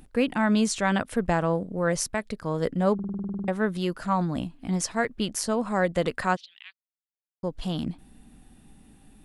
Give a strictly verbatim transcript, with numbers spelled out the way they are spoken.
Great armies drawn up for battle were a spectacle that no could ever view calmly, and his heart beat so hard that it caused him actual pain.